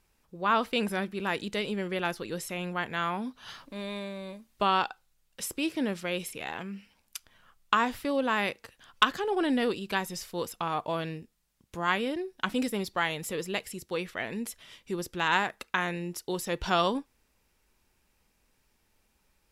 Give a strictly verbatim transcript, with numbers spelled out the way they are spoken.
wow things, and I'd be like, you don't even realise what you're saying right now. Mm. But speaking of race, yeah, I feel like I kind of want to know what you guys' thoughts are on Brian. I think his name is Brian. So it was Lexi's boyfriend who was black, and also Pearl.